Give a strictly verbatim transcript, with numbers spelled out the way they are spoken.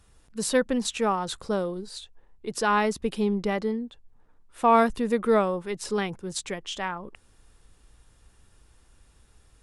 The serpent's jaws closed, its eyes became deadened. Far through the grove its length was stretched out.